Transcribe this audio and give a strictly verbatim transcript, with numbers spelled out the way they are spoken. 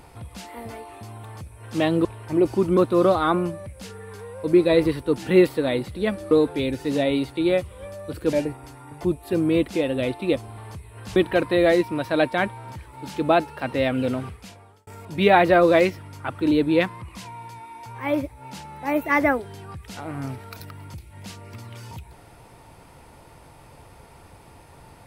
Mango हम लोग खुद में तोड़ो आम, वो भी गाइस जैसे तो फ्रेश गाइस, ठीक है, तो पेड़ से गाइस, ठीक है। उसके बाद खुद से मेट के गाइस, ठीक है, मेट करते हैं गाइस मसाला चाट, उसके बाद खाते हैं हम दोनों। भी आ जाओ गाइस, आपके लिए भी है गाइस, आ जाओ।